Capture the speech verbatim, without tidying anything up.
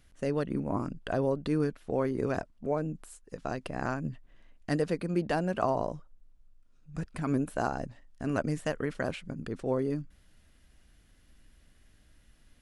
Say what you want. I will do it for you at once if I can, and if it can be done at all. But come inside and let me set refreshment before you.